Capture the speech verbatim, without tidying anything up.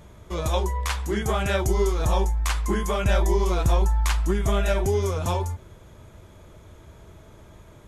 We run that wood, ho. We run that wood, ho. We run that wood, ho.